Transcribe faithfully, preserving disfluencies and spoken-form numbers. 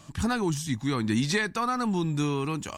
편하게 오실 수 있고요. 이제 이제 떠나는 분들은